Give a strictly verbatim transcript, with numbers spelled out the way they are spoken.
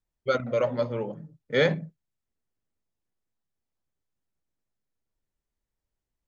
بر- بروح مطروح. ايه؟